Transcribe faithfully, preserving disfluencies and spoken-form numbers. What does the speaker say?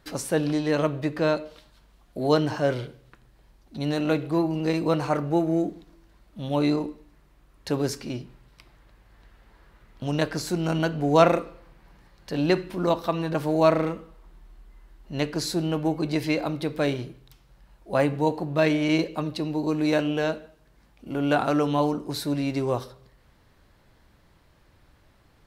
fasalli li rabbika wanhar ñu ne loj googu ngay wanhar boobu mooyu tabaski mu nekk sunna nag bu war te lépp loo xam ne dafa war nekk sunna boo ko jëfee am ca pay waaye boo ko bàyyee am ca mbugalu yàlla loolu la ulamaul usul yi di wax